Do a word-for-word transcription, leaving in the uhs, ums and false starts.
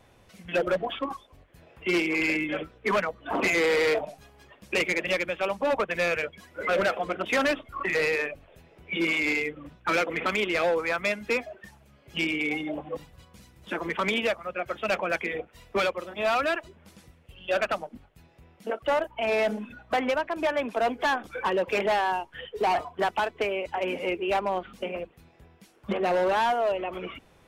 lo propuso y, y bueno, eh, le dije que tenía que pensarlo un poco, tener algunas conversaciones eh, y hablar con mi familia, obviamente, y o sea, con mi familia, con otras personas con las que tuve la oportunidad de hablar, y acá estamos. Doctor, eh, ¿le va a cambiar la impronta a lo que es la, la, la parte, eh, digamos, eh, del abogado, de la municipalidad?